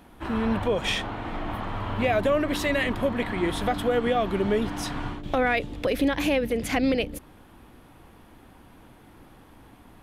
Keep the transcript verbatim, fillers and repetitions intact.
In the bush. Yeah, I don't want to be seen out in public with you, so that's where we are going to meet. All right, but if you're not here within ten minutes,